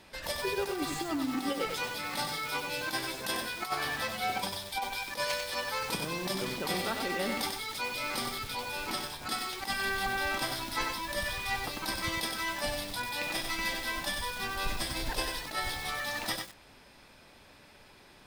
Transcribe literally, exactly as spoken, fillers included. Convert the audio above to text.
Come back again.